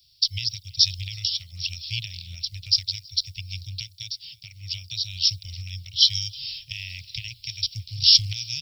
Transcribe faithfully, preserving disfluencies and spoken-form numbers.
més de quatre-cents mil euros segons la Fira i les metres exactes que tinguin contractats, per nosaltres suposa una inversió, eh, crec que desproporcionada